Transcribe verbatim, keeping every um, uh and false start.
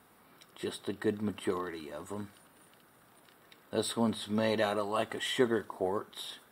Just a good majority of them. This one's made out of like a sugar quartz.